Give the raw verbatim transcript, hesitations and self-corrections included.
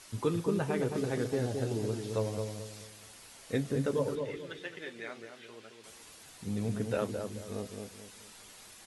كل كل حاجة كل حاجة فيها حلو ووحش طبعا. انت انت بقى قلت ايه المشاكل اللي عندك في شغلك؟ ان ممكن تقابل